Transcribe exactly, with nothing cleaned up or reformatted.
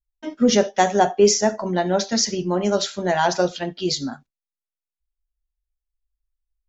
projectat la peça com La nostra cerimònia dels funerals del franquisme.